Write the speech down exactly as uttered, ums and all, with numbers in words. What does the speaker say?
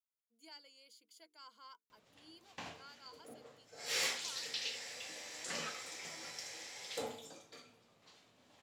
विद्यालये शिक्षकाः अतीव उदाराः सन्ति।